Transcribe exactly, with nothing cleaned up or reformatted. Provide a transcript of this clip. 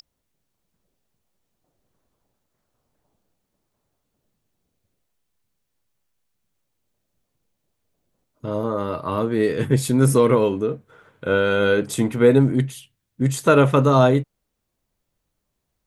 Aa, abi şimdi zor oldu. Ee, çünkü benim üç üç tarafa da ait